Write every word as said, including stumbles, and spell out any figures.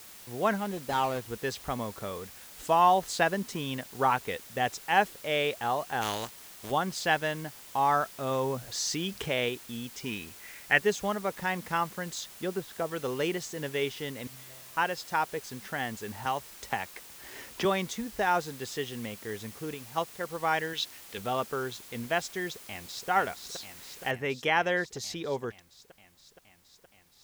one hundred dollars with this promo code fall seventeen rocket. That's F A L L one seven R O C K E T. At this one-of-a-kind conference, you'll discover the latest innovation and hottest topics and trends in health tech. Join two thousand decision makers, including healthcare providers, developers, investors, and startups, as they gather to see over